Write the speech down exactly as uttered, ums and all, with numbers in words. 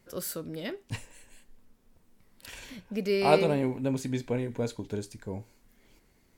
osobně. Kdy... Ale to není, nemusí být spojený úplně s kulturistikou.